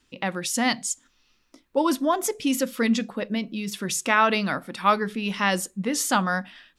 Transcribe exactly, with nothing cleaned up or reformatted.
ever since. What was once a piece of fringe equipment used for scouting or photography has this summer